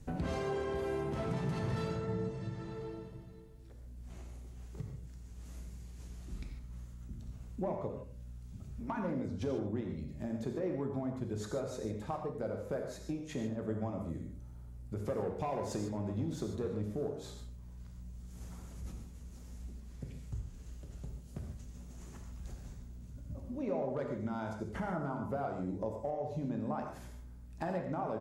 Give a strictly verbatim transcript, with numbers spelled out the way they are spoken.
Welcome. My name is Joe Reed, and today we're going to discuss a topic that affects each and every one of you, the federal policy on the use of deadly force. We all recognize the paramount value of all human life and acknowledge